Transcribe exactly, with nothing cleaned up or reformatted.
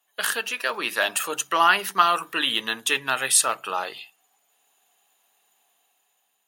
Ychydig a wyddent fod blaidd mawr blin yn dyn ar ei sodlau.